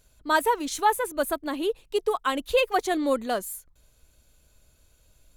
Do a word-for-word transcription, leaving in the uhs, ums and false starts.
माझा विश्वासच बसत नाही की तू आणखी एक वचन मोडलंस.